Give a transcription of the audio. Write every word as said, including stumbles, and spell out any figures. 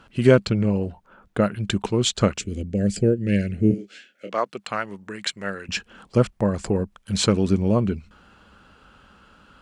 He got to know, got into close touch with a Barthorpe man who, about the time of Brake's marriage, left Barthorpe and settled in London.